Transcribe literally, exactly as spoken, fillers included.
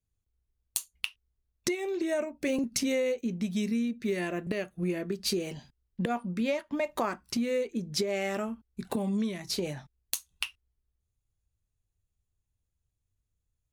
Tin lyetto piny tye i digiri pyeradek wiye abicel dok byek me kot tye i jero i kom mia acel.